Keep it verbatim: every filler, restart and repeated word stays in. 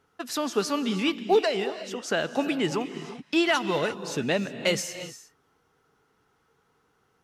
mille neuf cent soixante-dix-huit, où d'ailleurs, sur sa combinaison, il arborait ce même S.